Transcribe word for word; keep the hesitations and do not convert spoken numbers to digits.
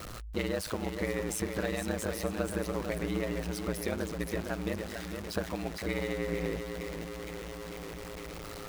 Y ellas como que se traían esas ondas de brujería y esas cuestiones, metían también, o sea, como que